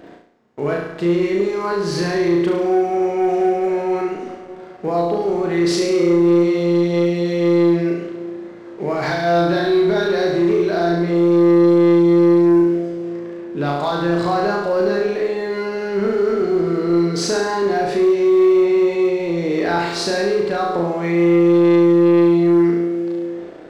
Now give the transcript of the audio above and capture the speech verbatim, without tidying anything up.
والتين والزيتون وطور سينين وهذا البلد الأمين لقد خلقنا الإنسان في أحسن تقويم